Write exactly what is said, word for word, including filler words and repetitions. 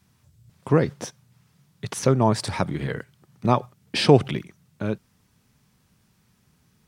Great. It's so nice to have you here. Now, shortly, uh,